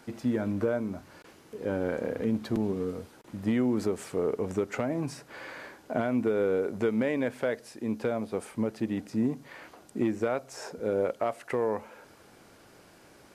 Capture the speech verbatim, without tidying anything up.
and then uh, into uh, the use of, uh, of the trains. And uh, the main effect in terms of motility is that uh, after